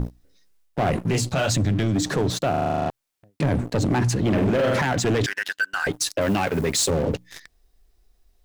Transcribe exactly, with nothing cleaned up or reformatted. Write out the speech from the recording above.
right, this person can do this cool stuff. You know, it doesn't matter. You know, they're a character, literally, they're just a knight. They're a knight with a big sword.